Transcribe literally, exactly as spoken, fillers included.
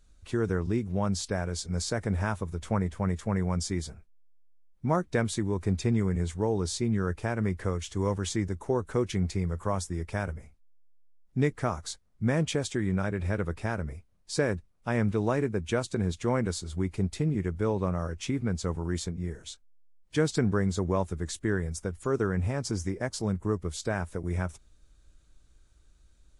secure their League One status in the second half of the twenty twenty twenty-one season. Mark Dempsey will continue in his role as senior academy coach to oversee the core coaching team across the academy. Nick Cox, Manchester United head of academy, said, "I am delighted that Justin has joined us as we continue to build on our achievements over recent years. Justin brings a wealth of experience that further enhances the excellent group of staff that we have."